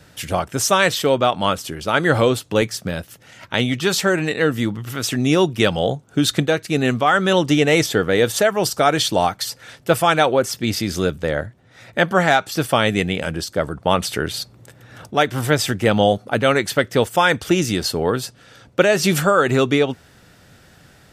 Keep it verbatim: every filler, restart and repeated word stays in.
Monster Talk, the science show about monsters. I'm your host, Blake Smith, and you just heard an interview with Professor Neil Gemmell, who's conducting an environmental D N A survey of several Scottish lochs to find out what species live there, and perhaps to find any undiscovered monsters. Like Professor Gemmell, I don't expect he'll find plesiosaurs, but as you've heard, he'll be able